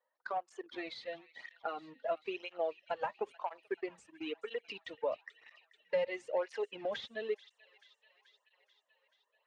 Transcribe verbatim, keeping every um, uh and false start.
concentration, um, a feeling of a lack of confidence in the ability to work. There is also emotional